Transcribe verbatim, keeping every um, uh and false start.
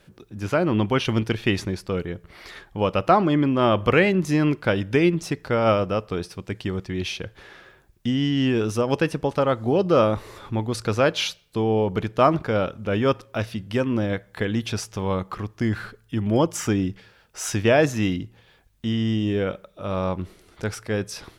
дизайном, но больше в интерфейсной истории. Вот, а там именно брендинг, идентика, да, то есть вот такие вот вещи. И за вот эти полтора года могу сказать, что британка дает офигенное количество крутых эмоций, связей и, э, так сказать,